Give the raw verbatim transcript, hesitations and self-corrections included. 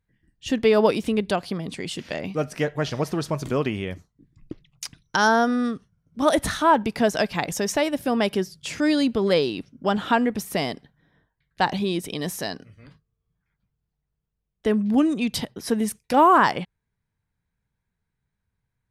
should be or what you think a documentary should be. Let's get question. What's the responsibility here? Um, well, it's hard because, okay, so say the filmmakers truly believe one hundred percent that he is innocent. Mm-hmm. Then wouldn't you... T- so this guy...